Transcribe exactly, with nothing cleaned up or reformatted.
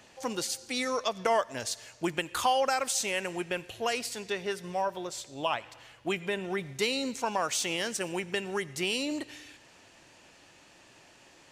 from the sphere of darkness. We've been called out of sin and we've been placed into his marvelous light. We've been redeemed from our sins and we've been redeemed